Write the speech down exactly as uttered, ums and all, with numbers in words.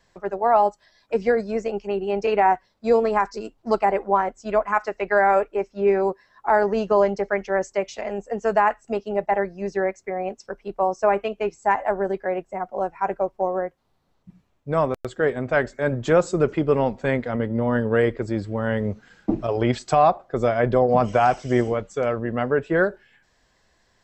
over the world, if you're using Canadian data, you only have to look at it once. You don't have to figure out if you are legal in different jurisdictions. And so that's making a better user experience for people. So I think they've set a really great example of how to go forward. No, that's great, and thanks. And just so that people don't think I'm ignoring Ray because he's wearing a Leafs top, because I don't want that to be what's uh, remembered here.